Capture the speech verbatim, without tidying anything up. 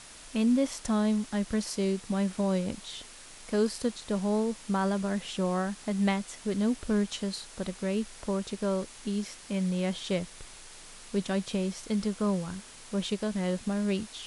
In this time I pursued my voyage, coasted the whole Malabar shore, and met with no purchase but a great Portugal East India ship, which I chased into Goa, where she got out of my reach.